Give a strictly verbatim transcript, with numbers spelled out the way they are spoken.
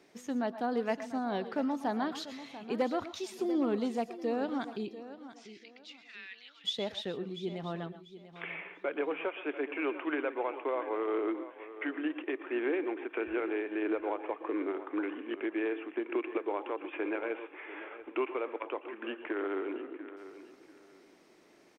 Ce matin, les vaccins, euh, comment ça marche? Et d'abord, qui sont euh, les acteurs et s'effectuent euh, les recherches, Olivier Nérol? Bah, les recherches s'effectuent dans tous les laboratoires euh, publics et privés, donc c'est-à-dire les, les laboratoires comme, comme le I P B S ou d'autres laboratoires du C N R S, d'autres laboratoires publics euh,